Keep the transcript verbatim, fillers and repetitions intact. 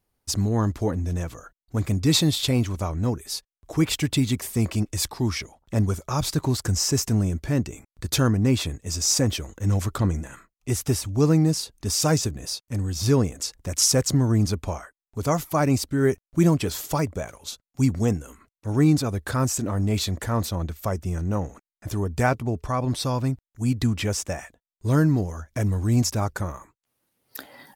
is more important than ever. When conditions change without notice, quick strategic thinking is crucial. And with obstacles consistently impending, determination is essential in overcoming them. It's this willingness, decisiveness, and resilience that sets Marines apart. With our fighting spirit, we don't just fight battles, we win them. Marines are the constant our nation counts on to fight the unknown. And through adaptable problem solving, we do just that. Learn more at marines dot com.